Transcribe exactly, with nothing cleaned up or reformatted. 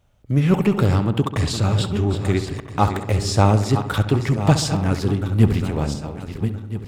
مےٚ ہیوک نہٕ قیامتُک احساس دوٗر کٔرِتھ اکھ احساس زِ خطرٕ چھُ بس نظرِ نٮ۪برِ یِوان۔